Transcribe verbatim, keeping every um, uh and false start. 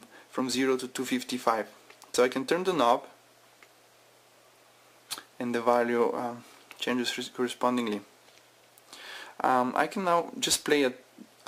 from zero to two fifty-five. So I can turn the knob and the value um, changes correspondingly. Um, I can now just play a,